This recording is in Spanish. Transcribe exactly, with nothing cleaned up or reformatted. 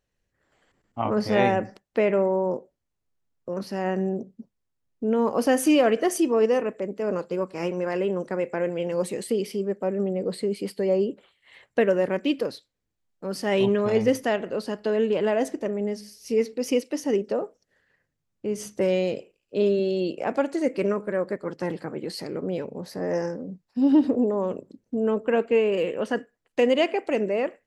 O Ok, sea, pero, o sea, n- no, o sea, sí, ahorita sí voy de repente, o no te digo que, ay, me vale y nunca me paro en mi negocio. Sí, sí, me paro en mi negocio y sí estoy ahí, pero de ratitos. O sea, y no es de ok. estar, o sea, todo el día. La verdad es que también es, sí es, pe- sí es pesadito. Este, y aparte de que no creo que cortar el cabello sea lo mío. O sea, no, no creo que, o sea, tendría que aprender.